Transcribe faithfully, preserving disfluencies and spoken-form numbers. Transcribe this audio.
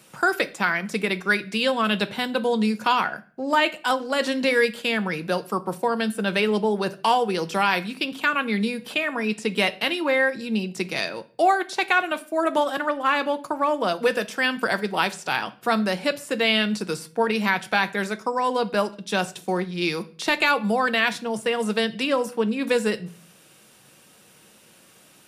Perfect time to get a great deal on a dependable new car. Like a legendary Camry built for performance and available with all-wheel drive, you can count on your new Camry to get anywhere you need to go. Or check out an affordable and reliable Corolla with a trim for every lifestyle. From the hip sedan to the sporty hatchback, there's a Corolla built just for you. Check out more national sales event deals when you visit